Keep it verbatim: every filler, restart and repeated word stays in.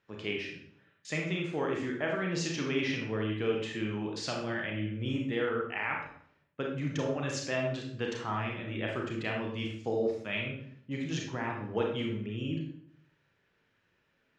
application. Same thing for if you're ever in a situation where you go to somewhere and you need their app, but you don't want to spend the time and the effort to download the full thing, you can just grab what you need